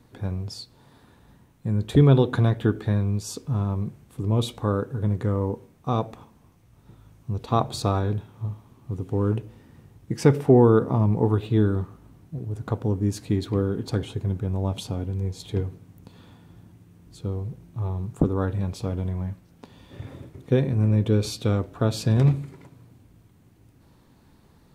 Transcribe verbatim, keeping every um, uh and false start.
pins. And the two metal connector pins, um, for the most part, are going to go up on the top side of the board, except for um, over here with a couple of these keys where it's actually going to be on the left side in these two. So um, for the right hand side anyway. Okay, and then they just uh, press in.